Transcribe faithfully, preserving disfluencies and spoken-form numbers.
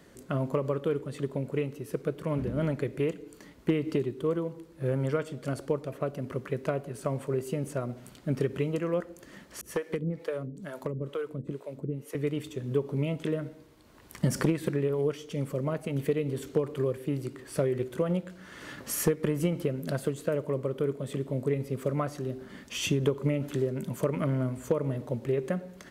colaboratorii Consiliului Concurenței să pătrundă în încăperi pe teritoriu mijloace de transport aflate în proprietate sau în folosința întreprinderilor, să permită colaboratorii Consiliului Concurenței să verifice documentele, înscrisurile, orice informații, indiferent de suportul lor fizic sau electronic, să prezinte la solicitarea colaboratorii Consiliului Concurenței informațiile și documentele în formă, în formă completă,